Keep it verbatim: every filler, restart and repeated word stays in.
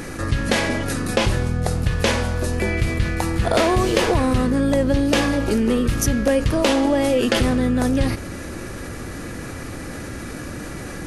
Oh, you wanna live a life, you need to break away, counting on your